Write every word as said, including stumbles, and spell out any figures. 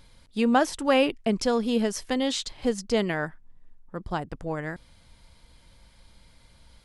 "You must wait until he has finished his dinner," replied the porter.